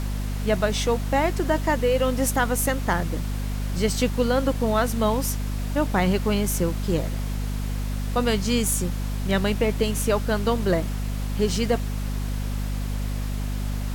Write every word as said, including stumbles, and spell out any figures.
e abaixou perto da cadeira onde estava sentada. Gesticulando com as mãos, meu pai reconheceu o que era. Como eu disse, minha mãe pertencia ao candomblé, regida